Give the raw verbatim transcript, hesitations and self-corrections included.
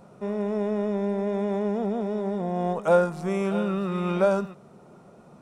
أذلة